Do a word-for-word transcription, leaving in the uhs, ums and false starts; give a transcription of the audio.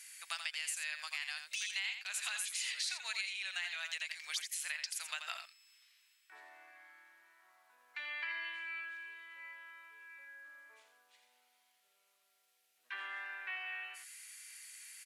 jobban megy ez magának díjnek, azaz Somorjai Ilona előadja nekünk most itt a Szerencseszombatban.